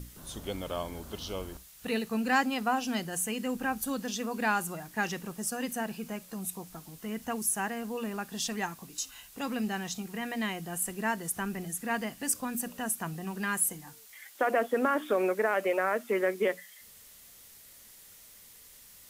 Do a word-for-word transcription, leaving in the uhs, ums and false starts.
su generalno u državi. Prilikom gradnje važno je da se ide u pravcu održivog razvoja, kaže profesorica Arhitektonskog fakulteta u Sarajevu Lela Krševljaković. Problem današnjeg vremena je da se grade stambene zgrade bez koncepta stambenog naselja. Sada se masovno grade naselja gdje